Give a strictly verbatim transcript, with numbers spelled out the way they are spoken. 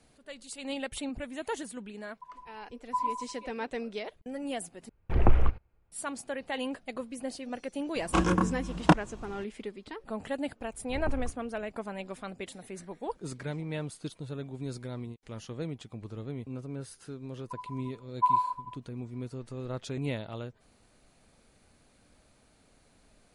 Tutaj dzisiaj najlepsi improwizatorzy z Lublina. A interesujecie się tematem gier? No niezbyt. Sam storytelling, jako w biznesie i w marketingu, jasne. Znacie jakieś prace pana Olifirowicza? Konkretnych prac nie, natomiast mam zalajkowany jego fanpage na Facebooku. Z grami miałem styczność, ale głównie z grami planszowymi czy komputerowymi. Natomiast może takimi, o jakich tutaj mówimy, to, to raczej nie, ale...